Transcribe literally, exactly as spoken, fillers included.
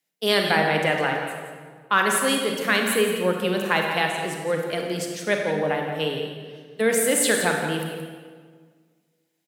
and by my deadlines. Honestly, the time saved working with Hivecast is worth at least triple what I'm paid. They're a sister company